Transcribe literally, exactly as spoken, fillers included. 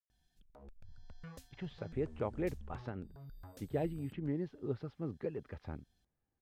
یہ چھ سفید چاکلیٹ پسند تکیاز یہ چھ میٲنس ٲسس منٛز گلِتھ گژھان۔